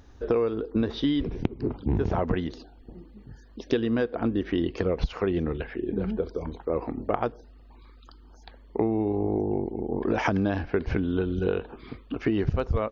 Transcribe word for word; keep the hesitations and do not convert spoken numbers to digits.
النشيد تسعة ابريل. الكلمات عندي في كرار سخرين ولا في دفتر تلقاهم بعد، ولحناه في في في فترة